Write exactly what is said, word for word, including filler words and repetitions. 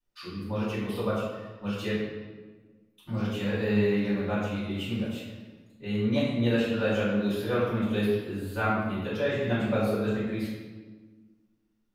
Więc możecie głosować, możecie, możecie jak najbardziej sięgać. Nie, nie da się dodać żadnego serialu, to jest zamknięte. Cześć, witam Cię bardzo serdecznie, Chris.